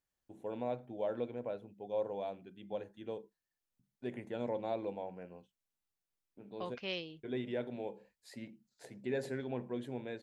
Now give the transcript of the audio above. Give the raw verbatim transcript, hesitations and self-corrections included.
su forma de actuar lo que me parece un poco arrogante, tipo al estilo de Cristiano Ronaldo más o menos. Entonces, Ok. yo le diría como, si, si quiere ser como el próximo Messi,